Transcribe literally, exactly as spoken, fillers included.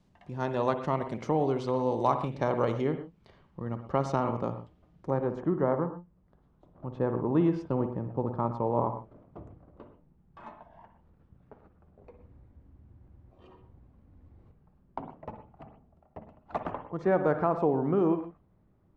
behind the electronic control, there's a little locking tab right here. We're going to press on it with a flathead screwdriver. Once you have it released, then we can pull the console off. Once you have that console removed,